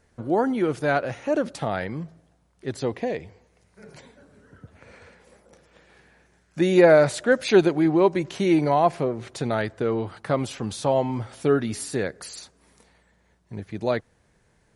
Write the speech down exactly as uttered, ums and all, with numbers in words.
warn you of that ahead of time, it's okay. The uh, scripture that we will be keying off of tonight, though, comes from Psalm thirty-six. And if you'd like